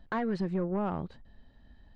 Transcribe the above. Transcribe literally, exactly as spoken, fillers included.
I was of your world.